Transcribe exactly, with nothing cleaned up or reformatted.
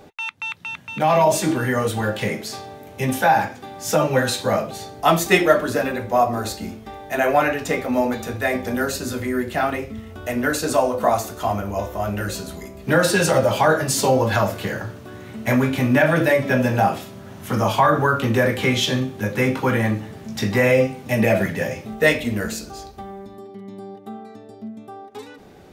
Not all superheroes wear capes. In fact, some wear scrubs. I'm State Representative Bob Murski, and I wanted to take a moment to thank the nurses of Erie County and nurses all across the Commonwealth on Nurses Week. Nurses are the heart and soul of healthcare, and we can never thank them enough for the hard work and dedication that they put in today and every day. Thank you, nurses.